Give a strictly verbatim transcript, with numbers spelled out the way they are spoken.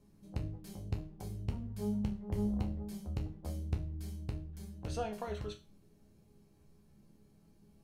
The selling price was